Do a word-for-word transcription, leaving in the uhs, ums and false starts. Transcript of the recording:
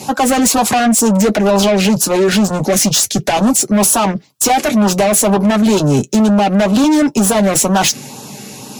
оказались во Франции, где продолжал жить своей жизнью классический танец, но сам театр нуждался в обновлении. Именно обновлением и занялся наш